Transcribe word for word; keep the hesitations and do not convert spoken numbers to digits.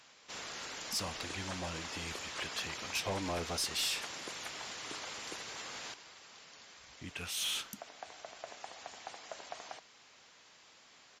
So, dann gehen wir mal in die Bibliothek und schauen mal, was ich, wie das